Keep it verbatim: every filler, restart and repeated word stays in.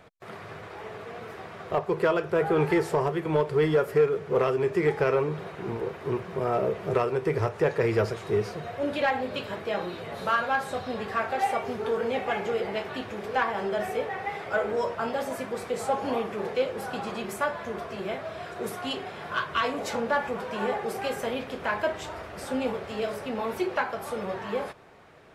आपको क्या लगता है कि उनकी स्वाभाविक मौत हुई या फिर राजनीति के कारण राजनीतिक हत्या कही जा सकती है इससे? उनकी राजनीतिक हत्या हुई है। बार बार स्वप्न दिखाकर स्वप्न तोड़ने पर जो एक व्यक्ति टूटता है अंदर से, और वो अंदर से सिर्फ उसके स्वप्न नहीं टूटते, उसकी जिजीविसा टूटती है, उसकी आयु क्षमता टूटती है, उसके शरीर की ताकत शून्य होती है, उसकी मानसिक ताकत शून्य होती है।